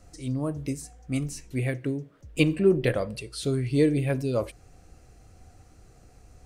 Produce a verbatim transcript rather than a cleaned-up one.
invert this means we have to include that object. So here we have the option